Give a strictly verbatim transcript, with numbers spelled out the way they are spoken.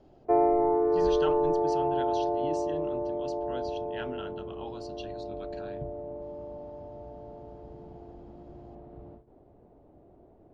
Diese stammten insbesondere aus Schlesien und dem ostpreußischen Ermland, aber auch aus der Tschechoslowakei.